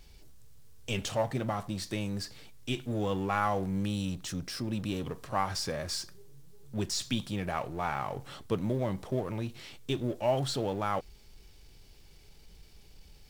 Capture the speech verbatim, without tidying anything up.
in talking about these things, it will allow me to truly be able to process with speaking it out loud. But more importantly, it will also allow